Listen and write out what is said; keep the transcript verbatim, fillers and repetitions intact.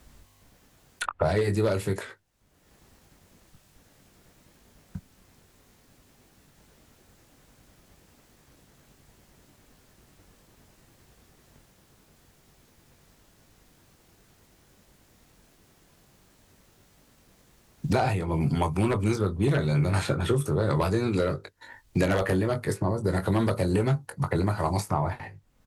فهي دي بقى الفكرة. لا هي م- مضمونة بنسبة كبيرة، لأن أنا أنا شفت بقى. وبعدين ده ده أنا بكلمك، اسمع بس، ده أنا كمان بكلمك بكلمك على مصنع واحد.